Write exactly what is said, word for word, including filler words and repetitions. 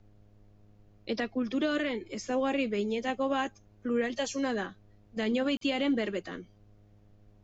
Eta kultura horren ezaugarri behinetako bat pluraltasuna da, Dañobeitiaren berbetan.